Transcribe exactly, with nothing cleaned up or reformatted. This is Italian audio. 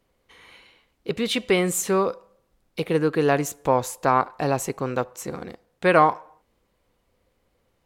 E più ci penso e credo che la risposta è la seconda opzione. Però